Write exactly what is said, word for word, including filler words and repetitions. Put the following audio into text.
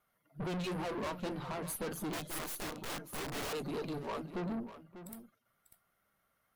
When you have open heart surgery, is this what you really, really want to do?